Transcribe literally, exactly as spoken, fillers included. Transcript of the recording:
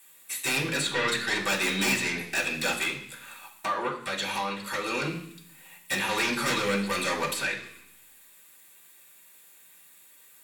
Theme and score was created by the amazing Evan Duffy. Artwork by Jahan Carlewin, and Helene Carlewin runs our website.